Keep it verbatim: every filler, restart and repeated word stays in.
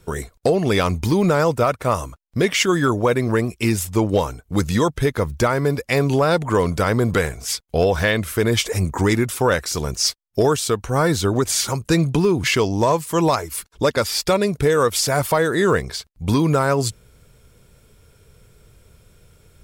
Only on Blue Nile dot com. Make sure your wedding ring is the one with your pick of diamond and lab-grown diamond bands, all hand-finished and graded for excellence. Or surprise her with something blue she'll love for life, like a stunning pair of sapphire earrings. Blue Nile's